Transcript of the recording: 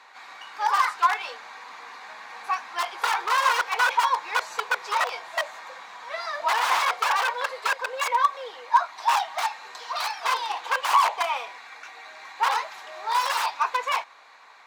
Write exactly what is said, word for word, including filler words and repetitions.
It's not starting. It's not, it's not wrong. I need help. You're a super genius. No. What? I don't know what to do. Come here and help me. Okay, but can it? Come here then. Let's play it. I'll play it.